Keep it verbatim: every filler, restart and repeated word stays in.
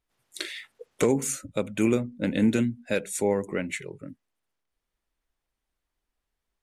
Both Abdullah and Indon had four grandchildren.